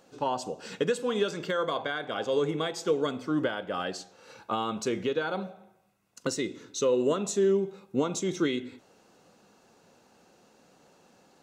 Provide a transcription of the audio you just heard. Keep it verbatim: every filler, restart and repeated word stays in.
possible. At this point, he doesn't care about bad guys, although he might still run through bad guys um, to get at him. Let's see. So one, two, one, two, three.